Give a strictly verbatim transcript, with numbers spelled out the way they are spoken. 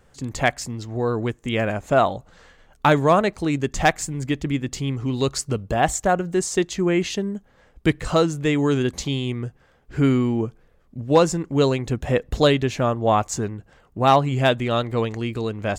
Houston Texans were with the N F L. Ironically, the Texans get to be the team who looks the best out of this situation because they were the team who wasn't willing to pay, play Deshaun Watson while he had the ongoing legal investigation.